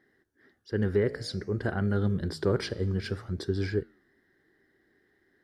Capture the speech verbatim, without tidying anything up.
Seine Werke sind unter anderem ins Deutsche, Englische, Französische